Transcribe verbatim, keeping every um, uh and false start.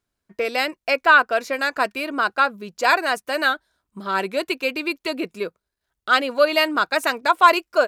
हॉटेलान एका आकर्शणाखातीर म्हाका विचारनासतना म्हारग्यो तिकेटी विकत्यो घेतल्यो, आनी वयल्यान म्हाका सांगता फारीक कर.